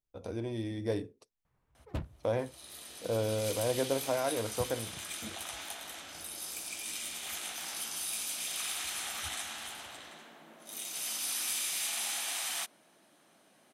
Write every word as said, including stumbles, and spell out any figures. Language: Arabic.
تقديري جيد، فاهم؟ آه مع ان جيد ده مش حاجه عاليه، بس هو كان.